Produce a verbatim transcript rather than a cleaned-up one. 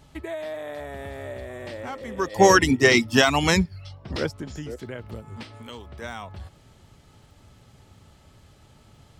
Day. Happy recording day, gentlemen. Rest in peace to that brother. No doubt.